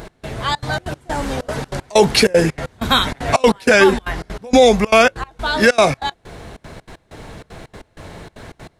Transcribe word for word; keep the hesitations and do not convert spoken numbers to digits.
I love him tell me what to do. Okay. Okay. Come on, Come on blood. Yeah.